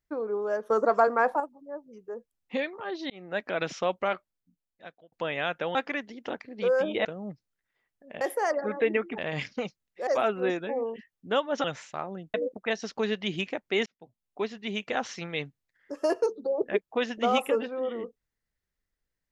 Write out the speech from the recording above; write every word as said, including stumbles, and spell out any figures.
Juro, é, foi o trabalho mais fácil da minha vida. Eu imagino, né, cara? Só pra acompanhar. Então, acredito, acredito. É, então, é sério, não tem nem o que é, fazer, né? Não, mas na sala, é porque essas coisas de rico é peso, pô. Coisa de rico é assim mesmo. É coisa de Nossa, rico é desse juro. jeito.